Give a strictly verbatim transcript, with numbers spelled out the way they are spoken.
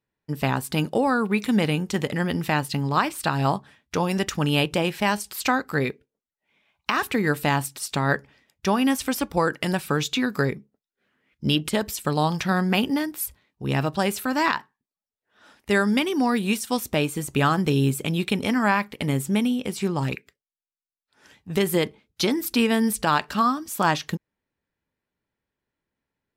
fasting or recommitting to the intermittent fasting lifestyle, join the twenty-eight day Fast Start group. After your fast start, join us for support in the first year group. Need tips for long-term maintenance? We have a place for that. There are many more useful spaces beyond these, and you can interact in as many as you like. Visit jenstevens dot com slash